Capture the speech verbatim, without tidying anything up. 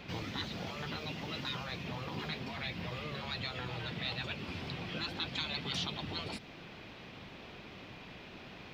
নাচ পণ্যটাকে পুরো দারুণ একটা অনেক বড় একটা অ্যামাজনের মধ্যে পেয়ে যাবেন। রাস্তার চারে পাঁচশত পঞ্চাশ